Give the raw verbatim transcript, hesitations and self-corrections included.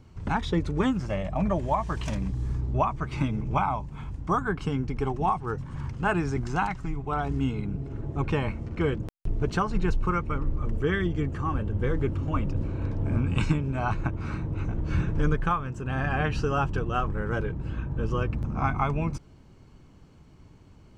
Actually, it's Wednesday. I'm gonna Whopper King. Whopper King, wow. Burger King to get a Whopper. That is exactly what I mean. Okay, good. But Chelsea just put up a, a very good comment, a very good point in, in, uh, in the comments, and I, I actually laughed out loud when I read it. It was like, I, I won't